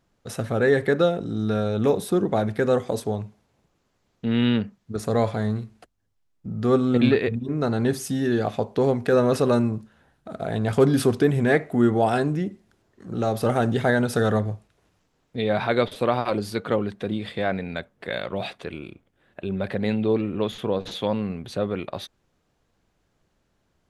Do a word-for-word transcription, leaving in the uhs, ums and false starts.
سفرية كده للأقصر وبعد كده أروح أسوان. امم. بصراحة يعني دول اللي المكانين أنا نفسي أحطهم كده مثلا، يعني أخد لي صورتين هناك ويبقوا عندي. لا بصراحة دي حاجة نفسي أجربها. هي حاجة بصراحة للذكرى وللتاريخ، يعني انك رحت ال- المكانين دول، الأقصر وأسوان، بسبب الآثار